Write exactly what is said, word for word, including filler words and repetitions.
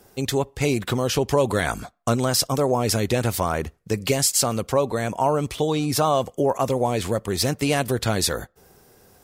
to a paid commercial program. Unless otherwise identified, the guests on the program are employees of or otherwise represent the advertiser.